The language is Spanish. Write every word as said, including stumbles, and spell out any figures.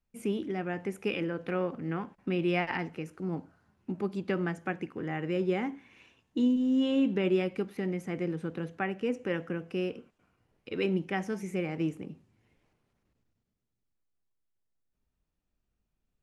Sí, la verdad es que el otro no, me iría al que es como un poquito más particular de allá y vería qué opciones hay de los otros parques, pero creo que en mi caso sí sería Disney.